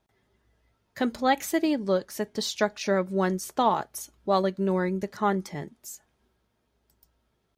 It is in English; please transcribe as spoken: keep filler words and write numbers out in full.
Complexity looks at the structure of one's thoughts while ignoring the contents.